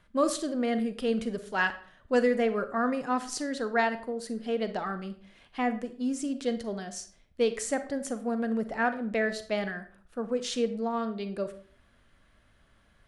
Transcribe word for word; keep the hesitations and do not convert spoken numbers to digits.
Most of the men who came to the flat, whether they were army officers or radicals who hated the army, had the easy gentleness, the acceptance of women without embarrassed banter, for which she had longed in Gopher.